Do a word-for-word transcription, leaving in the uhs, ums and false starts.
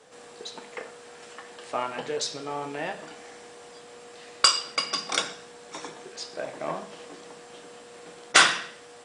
Just make a fine adjustment on that. Put this back on.